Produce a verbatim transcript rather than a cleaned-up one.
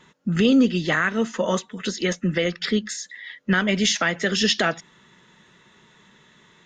Wenige Jahre vor Ausbruch des Ersten Weltkriegs nahm er die schweizerische Staatsbürgerschaft an.